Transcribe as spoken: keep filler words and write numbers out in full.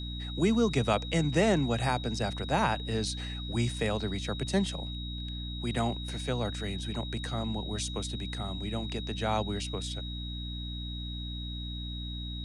We will give up. And then what happens after that is we fail to reach our potential. We don't fulfill our dreams. We don't become what we're supposed to become. We don't get the job we were supposed to.